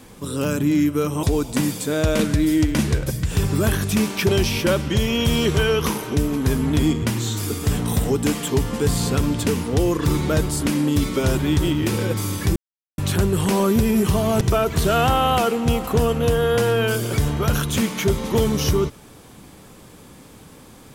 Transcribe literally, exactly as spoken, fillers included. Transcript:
غریبه خودی تری وقتی که شبیه خونه نیست، خودتو به سمت غربت میبری. تنهایی ها بدتر میکنه وقتی که گم شد